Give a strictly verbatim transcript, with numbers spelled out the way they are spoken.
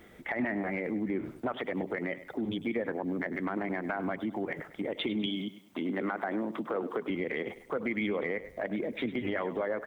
ခိုင်းနိုင်ငံရဲ့ဥပဒေနောက်ဆက်တဲ့မဟုတ်ပဲနဲ့အခုညီပေးတဲ့သဘောမျိုးနဲ့မြန်မာနိုင်ငံသားမှကြီးကိုယ်ဒီအချင်းကြီးဒီမြန်မာတိုင်းကိုသူ့ဖွဲ့ဖွဲ့ပြီးခဲ့တယ်ဖွဲ့ပြီးပြီးတော့လည်းဒီအချင်းကြီးတရားကိုတွားရောက်